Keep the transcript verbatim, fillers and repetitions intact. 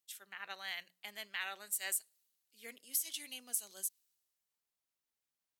for Madeline. And then Madeline says, Your, you said your name was Elizabeth.